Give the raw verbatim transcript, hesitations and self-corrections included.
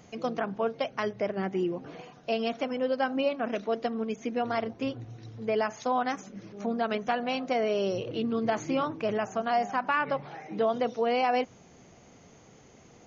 con transporte alternativo. En este minuto también nos reporta el municipio Martí de las zonas fundamentalmente de inundación, que es la zona de Zapato, donde puede haber